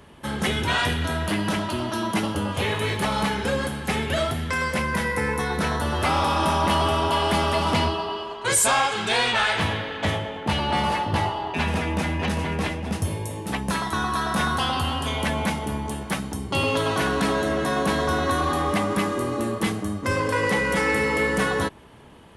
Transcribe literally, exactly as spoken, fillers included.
Sunday night.